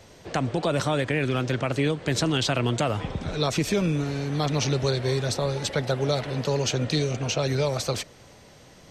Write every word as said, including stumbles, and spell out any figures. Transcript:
Tampoco ha dejado de creer durante el partido pensando en esa remontada. La afición más no se le puede pedir, ha estado espectacular en todos los sentidos, nos ha ayudado hasta el final.